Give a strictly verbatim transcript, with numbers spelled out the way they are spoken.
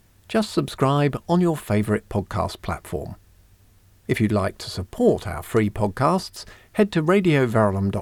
Just subscribe on your favourite podcast platform. If you'd like to support our free podcasts, head to radio verulam dot